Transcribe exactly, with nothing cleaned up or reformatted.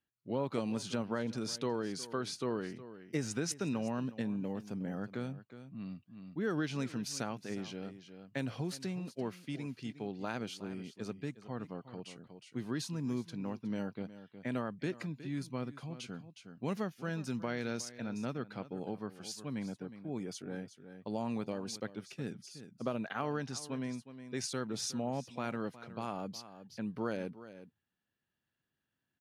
Welcome. Let's jump right into the stories. First story. Is this the norm in North America? Hmm. We are originally from South Asia, and hosting or feeding people lavishly is a big part of our culture. We've recently moved to North America and are a bit confused by the culture. One of our friends invited us and another couple over for swimming at their pool yesterday, along with our respective kids. About an hour into swimming, they served a small platter of kebabs and bread